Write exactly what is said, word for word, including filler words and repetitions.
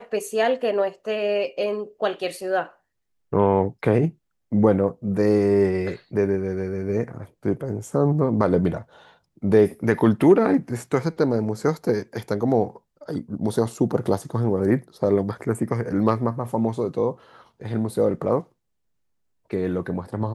especial que no esté en cualquier ciudad. Ok. Bueno, de, de, de, de, de, de- de- ah, estoy pensando. Vale, mira. De, de cultura y de todo ese tema de museos te, están como. Hay museos súper clásicos en Madrid. O sea, los más clásicos, el más, más, más famoso de todo es el Museo del Prado, que lo que muestra es más